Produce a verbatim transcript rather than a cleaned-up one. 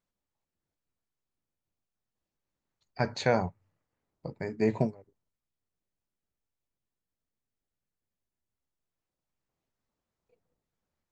अच्छा, पता नहीं, देखूंगा।